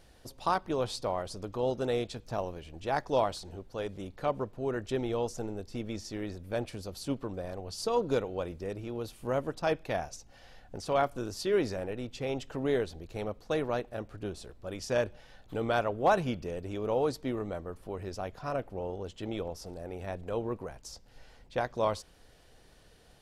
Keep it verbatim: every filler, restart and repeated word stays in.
Popular stars of the golden age of television. Jack Larson, who played the cub reporter Jimmy Olsen in the T V series Adventures of Superman, was so good at what he did, he was forever typecast. And so after the series ended, he changed careers and became a playwright and producer. But he said no matter what he did, he would always be remembered for his iconic role as Jimmy Olsen, and he had no regrets. Jack Larson